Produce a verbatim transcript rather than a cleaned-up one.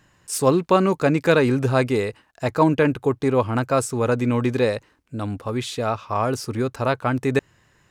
ಸ್ವಲ್ಪನೂ ಕನಿಕರ ಇಲ್ದ್ಹಾಗೆ ಅಕೌಂಟಂಟ್ ಕೊಟ್ಟಿರೋ ಹಣಕಾಸು ವರದಿ ನೋಡಿದ್ರೆ ನಮ್ ಭವಿಷ್ಯ ಹಾಳ್ ಸುರಿಯೋ ಥರ ಕಾಣ್ತಿದೆ.